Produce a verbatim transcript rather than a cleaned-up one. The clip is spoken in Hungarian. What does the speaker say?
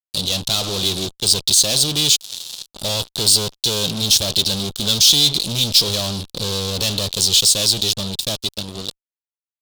egy ilyen távol lévők közötti szerződés, a között nincs feltétlenül különbség, nincs olyan rendelkezés a szerződésben, amit feltétlenül